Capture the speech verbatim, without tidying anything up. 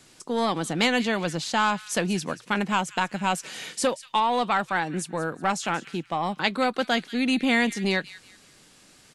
school and was a manager, was a chef. So he's worked front of house, back of house. So all of our friends were restaurant people. I grew up with like foodie parents in New York